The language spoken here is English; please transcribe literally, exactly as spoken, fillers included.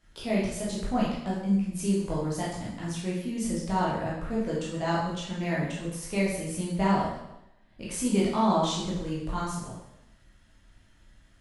carried to such a point of inconceivable resentment as to refuse his daughter a privilege without which her marriage would scarcely seem valid, exceeded all she could believe possible.